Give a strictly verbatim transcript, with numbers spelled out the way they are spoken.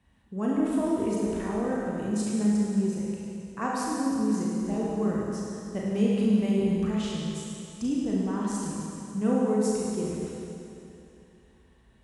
Wonderful is the power of instrumental music, absolute music without words that may convey impressions, deep and lasting, no words could give.